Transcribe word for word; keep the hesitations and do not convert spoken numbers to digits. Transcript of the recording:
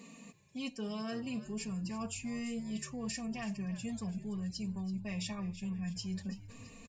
伊德利卜省郊区一处圣战者军总部的进攻被沙鲁军团击退。